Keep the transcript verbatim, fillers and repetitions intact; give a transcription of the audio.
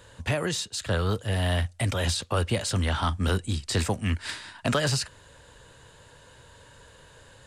Paris, skrevet af Andreas Odbjerg, som jeg har med i telefonen. Andreas